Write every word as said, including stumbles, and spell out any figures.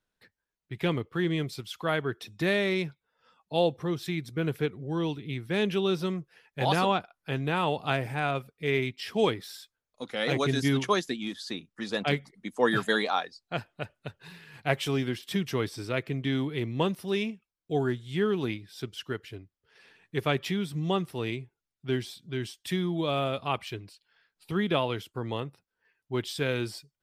Become a premium subscriber today. All proceeds benefit world evangelism. And awesome. now I and now I have a choice. Okay, I what is do, the choice that you see presented I, before your very eyes? Actually, there's two choices. I can do a monthly or a yearly subscription. If I choose monthly, there's there's two uh, options. three dollars per month, which says